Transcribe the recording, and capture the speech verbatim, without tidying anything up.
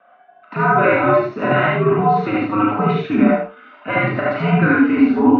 Cabaret Hostel and will also festival of Equestria and a tango festival